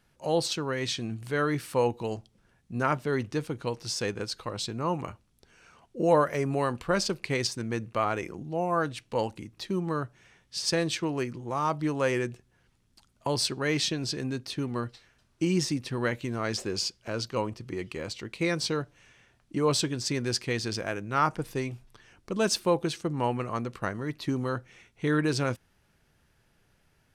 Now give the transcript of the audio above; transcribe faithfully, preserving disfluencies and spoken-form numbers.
ulceration, very focal, not very difficult to say that's carcinoma. Or a more impressive case in the mid-body, large, bulky tumor, centrally lobulated, ulcerations in the tumor, easy to recognize this as going to be a gastric cancer. You also can see in this case as adenopathy. But let's focus for a moment on the primary tumor. Here it is on a